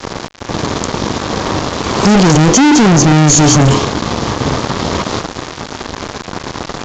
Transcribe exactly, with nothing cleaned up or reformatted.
Алина, иди из моей жизни.